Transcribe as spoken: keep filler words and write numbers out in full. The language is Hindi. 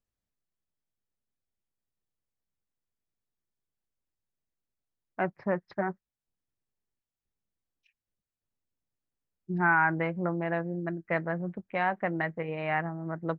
अच्छा अच्छा। हाँ देख लो, मेरा भी मन कर रहा था। तो क्या करना चाहिए यार हमें, मतलब